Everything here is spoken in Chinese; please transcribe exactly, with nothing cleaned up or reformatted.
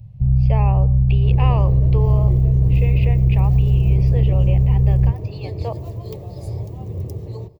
小迪奥多深深着迷于四手联弹的钢琴演奏。